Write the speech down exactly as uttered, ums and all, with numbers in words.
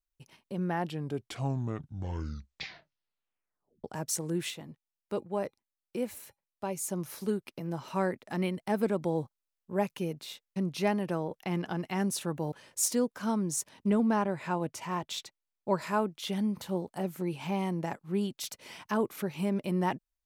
imagined atonement might. Absolution. But what if, by some fluke in the heart, an inevitable wreckage, congenital and unanswerable, still comes, no matter how attached, or how gentle every hand that reached out for him in that